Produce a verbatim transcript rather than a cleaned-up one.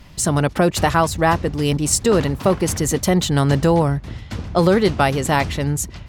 Someone approached the house rapidly, and he stood and focused his attention on the door. Alerted by his actions,